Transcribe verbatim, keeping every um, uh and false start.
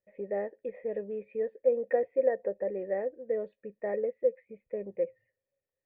capacidad y servicios en casi la totalidad de hospitales existentes.